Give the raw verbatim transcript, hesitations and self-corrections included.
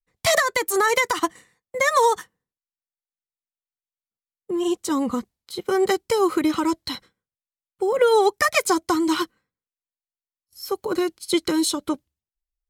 手だってつないでた。でも、兄ちゃんが自分で手を振り払って、ボールを追っかけちゃったんだ。そこで自転車と